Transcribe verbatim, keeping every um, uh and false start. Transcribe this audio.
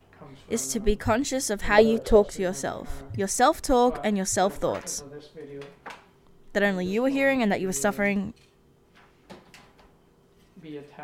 is to be conscious of how you talk to yourself, your self-talk and your self-thoughts, that only you were hearing and that you were suffering